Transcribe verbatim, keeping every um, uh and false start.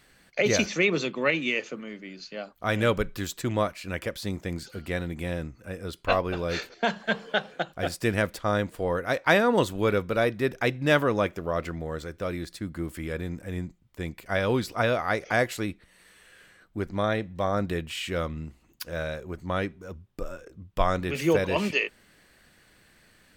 eighty-three yeah. was a great year for movies, yeah. I know, but there's too much, and I kept seeing things again and again. It was probably like, I just didn't have time for it. I, I almost would have, but I did. I never liked the Roger Moores. I thought he was too goofy. I didn't. I didn't think. I always. I. I, I actually, with my bondage, um, uh, with my uh, bondage with your fetish. Bondage.